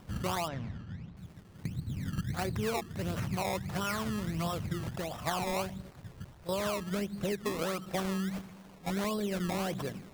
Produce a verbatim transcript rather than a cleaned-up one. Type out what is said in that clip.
Fine. I grew up in a small town in northeast Ohio. World make paper airplanes, and only imagine